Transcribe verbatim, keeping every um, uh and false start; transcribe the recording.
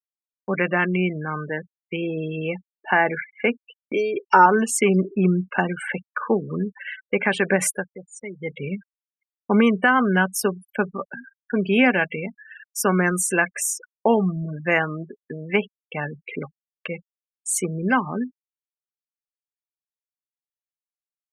Och det där nynnandet, det är perfekt i all sin imperfektion. Det är kanske bäst att jag säger det. Om inte annat så fungerar det som en slags omvänd väckarklockesignal.